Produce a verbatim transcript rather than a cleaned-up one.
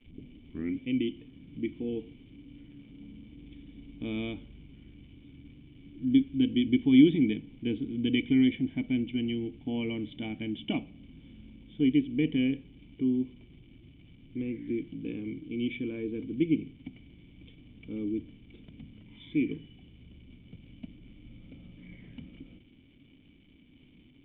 end it before uh, be, that be before using them. There's, the declaration happens when you call on start and stop. So it is better to make the, them initialize at the beginning uh, with zero.